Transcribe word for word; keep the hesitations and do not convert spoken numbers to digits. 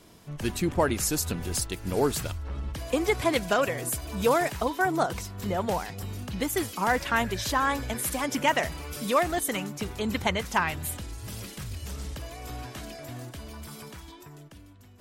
The two-party system just ignores them. Independent voters, you're overlooked no more. This is our time to shine and stand together. You're listening to Independent Times.